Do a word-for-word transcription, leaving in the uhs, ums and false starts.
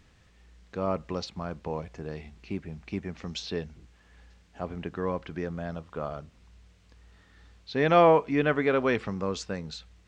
God bless my boy today. Keep him. Keep him from sin. Help him to grow up to be a man of God. So, you know, you never get away from those things.